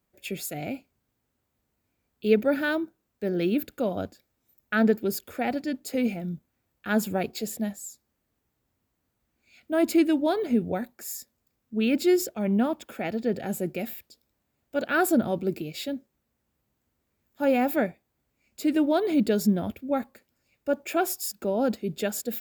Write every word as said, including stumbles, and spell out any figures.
Scripture say? Abraham believed God, and it was credited to him as righteousness. Now to the one who works, wages are not credited as a gift, but as an obligation. However, to the one who does not work, but trusts God who justifies